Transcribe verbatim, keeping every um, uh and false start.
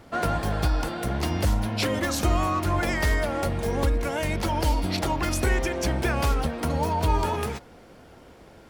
Через воду и огонь пройду, чтобы встретить тебя одну.